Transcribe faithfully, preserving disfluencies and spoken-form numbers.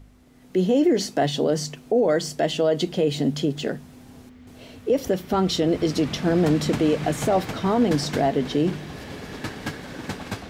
behavior specialist, or special education teacher. If the function is determined to be a self-calming strategy,